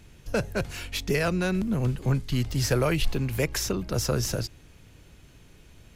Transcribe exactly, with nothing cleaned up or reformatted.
Sternen und, und die, dieser leuchtende Wechsel, das heißt,